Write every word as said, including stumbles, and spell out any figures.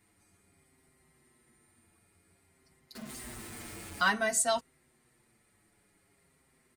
I myself